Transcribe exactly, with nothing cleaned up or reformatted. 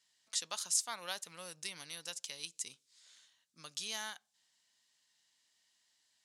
כשבא חשפן, אולי אתם לא יודעים, אני יודעת כי הייתי, מגיע